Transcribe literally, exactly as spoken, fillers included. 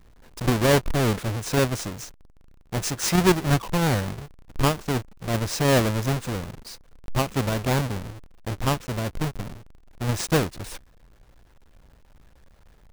to be well paid for his services, and succeeded in acquiring, partly by the sale of his influence, partly by gambling, and partly by pimping, an estate of